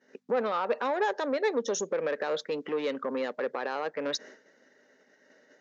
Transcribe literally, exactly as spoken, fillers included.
Bueno, a ve ahora también hay muchos supermercados que incluyen comida preparada, que no es